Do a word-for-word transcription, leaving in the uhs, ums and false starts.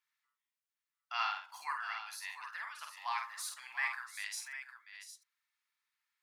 uh, quarter it was in. There was a block that Schoonmaker missed.